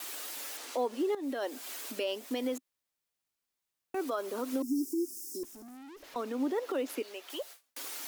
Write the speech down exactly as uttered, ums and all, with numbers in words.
অভিনন্দন। Bank manager বন্ধক নোহোৱাকৈ অনুমোদন কৰিছিল নেকি?